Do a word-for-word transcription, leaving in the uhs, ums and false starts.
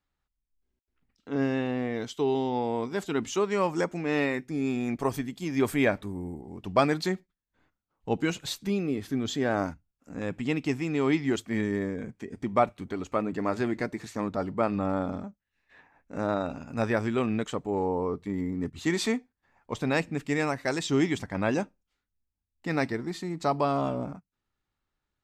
Ε, στο δεύτερο επεισόδιο βλέπουμε την προωθητική ιδιοφυΐα του, του Banerjee, ο οποίος στείνει στην ουσία, ε, πηγαίνει και δίνει ο ίδιος τη, τη, την πάρτη του τέλος πάντων και μαζεύει κάτι χριστιανοταλιμπάν να, να, να διαδηλώνουν έξω από την επιχείρηση, ώστε να έχει την ευκαιρία να καλέσει ο ίδιος τα κανάλια και να κερδίσει τσάμπα